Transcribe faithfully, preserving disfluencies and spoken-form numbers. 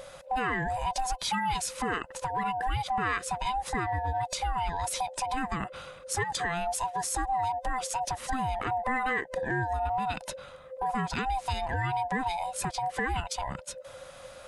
Now, it is a curious fact that when a great mass of inflammable material is heaped together, sometimes it will suddenly burst into flame and burn up all in a minute, without anything or anybody setting fire to it.